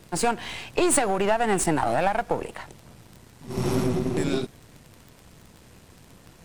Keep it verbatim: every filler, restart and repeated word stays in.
y Seguridad en el Senado de la República. El